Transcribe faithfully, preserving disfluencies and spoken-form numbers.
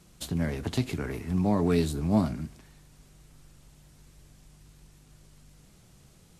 area, particularly in more ways than one.